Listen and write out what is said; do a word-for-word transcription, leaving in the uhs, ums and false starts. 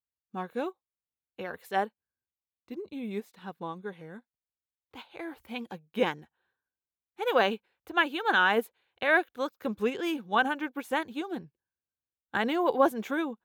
Margot? Eric said. Didn't you used to have longer hair? The hair thing again. Anyway, to my human eyes, Eric looked completely one hundred percent human. I knew it wasn't true.